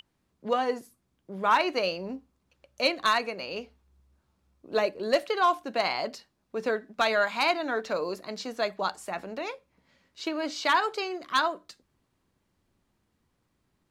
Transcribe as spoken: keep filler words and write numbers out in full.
was writhing in agony, like lifted off the bed with her by her head and her toes, and she's like, what, seventy? She was shouting out